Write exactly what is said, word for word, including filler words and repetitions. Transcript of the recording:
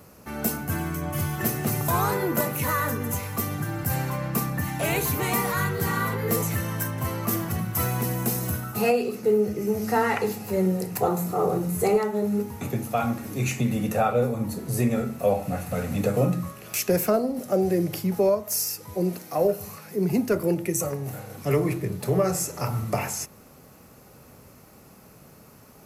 Unbekannt, ich will an Land. Hey, ich bin Luca, ich bin Frontfrau und Sängerin. Ich bin Frank, ich spiele die Gitarre und singe auch manchmal im Hintergrund. Stefan an den Keyboards und auch im Hintergrundgesang. Hallo, ich bin Thomas am Bass.